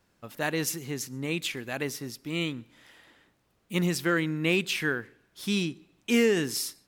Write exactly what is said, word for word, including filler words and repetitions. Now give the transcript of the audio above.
If that is his nature, that is his being. In his very nature, he is